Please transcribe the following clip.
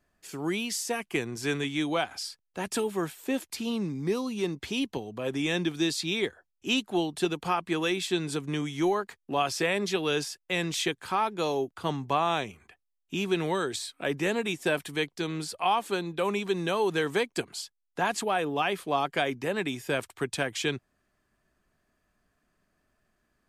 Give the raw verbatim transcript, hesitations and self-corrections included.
Three seconds in the U S That's over fifteen million people by the end of this year, equal to the populations of New York, Los Angeles, and Chicago combined. Even worse, identity theft victims often don't even know they're victims. That's why LifeLock Identity Theft Protection